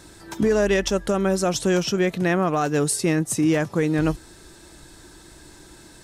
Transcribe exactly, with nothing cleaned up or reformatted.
Bila je riječ o tome zašto još uvijek nema vlade u sjenci, iako je njeno